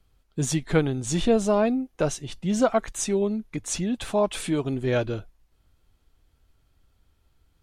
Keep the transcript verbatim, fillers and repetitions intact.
Sie können sicher sein, dass ich diese Aktion gezielt fortführen werde.